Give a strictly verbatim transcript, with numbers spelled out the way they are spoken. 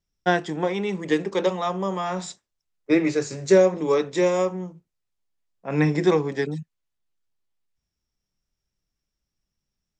Nah, cuma ini hujan tuh kadang lama, Mas. Jadi bisa sejam, dua jam. Aneh gitu loh hujannya.